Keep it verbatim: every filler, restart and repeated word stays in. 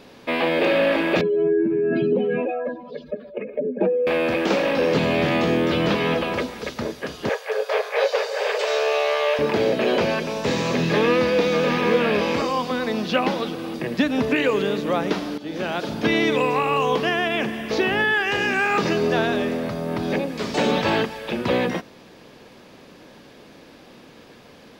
Georgia, it didn't feel just right. She got fever all day, chills at night.